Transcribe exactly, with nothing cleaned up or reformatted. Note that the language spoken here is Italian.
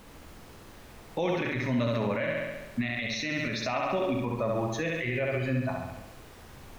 Oltre che fondatore, ne è sempre stato il portavoce e il rappresentante.